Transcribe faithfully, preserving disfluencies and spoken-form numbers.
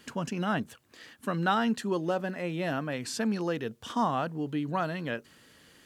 twenty-ninth. From nine to eleven a.m., a simulated pod will be running at